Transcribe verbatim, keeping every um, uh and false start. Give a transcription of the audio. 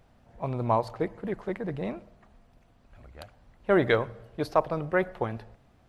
on the mouse click. Could you click it again? There we go. Here you go. You stop it on the breakpoint.